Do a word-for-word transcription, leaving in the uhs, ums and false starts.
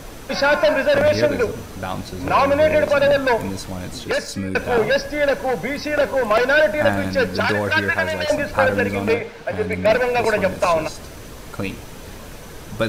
శాతం రిజర్వేషన్లు నామినేటెడ్ పదవుల్లో ఎస్సీలకు ఎస్టీలకు బీసీలకు మైనారిటీలకు ఇచ్చే చారిత్రాత్మక నిర్ణయం తీసుకోవడం జరిగింది అని చెప్పి గర్వంగా కూడా చెప్తా ఉన్నా.